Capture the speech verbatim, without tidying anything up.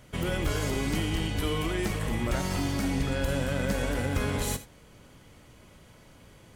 Neumí tolik mraků nést.